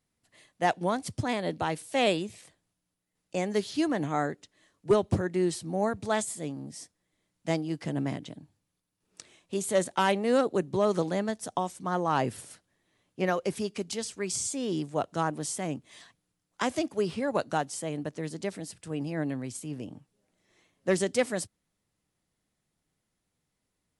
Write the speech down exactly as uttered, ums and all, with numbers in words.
that once planted by faith in the human heart will produce more blessings than you can imagine. He says, I knew it would blow the limits off my life. You know, if he could just receive what God was saying. I think we hear what God's saying, but there's a difference between hearing and receiving. There's a difference.